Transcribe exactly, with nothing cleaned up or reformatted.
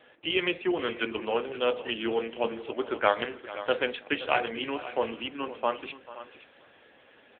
Die Emissionen sind um neunhundert Millionen Tonnen zurückgegangen. Das entspricht einem Minus von siebenundzwanzig